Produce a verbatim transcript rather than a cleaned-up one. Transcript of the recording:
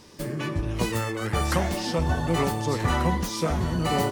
Well, here comes Santa Rosa, here comes Santa Rosa.